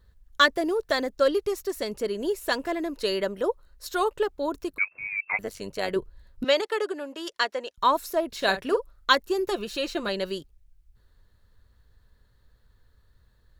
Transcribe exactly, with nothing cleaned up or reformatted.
అతను తన తొలి టెస్ట్ సెంచరీని సంకలనం చేయడంలో స్ట్రోక్ల పూర్తి కూర్పును ప్రదర్శించాడు, వెనుకడుగు నుండి అతని ఆఫ్ సైడ్ షాట్లు అత్యంత విశేషమైనవి.